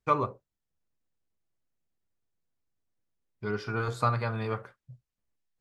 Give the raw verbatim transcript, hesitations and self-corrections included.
İnşallah. Görüşürüz. Sana kendine iyi bak.